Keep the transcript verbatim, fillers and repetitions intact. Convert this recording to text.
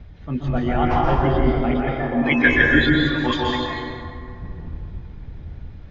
Von zwei Jahren arbeite ich im Bereich der Barometrie der Lösungsforschung.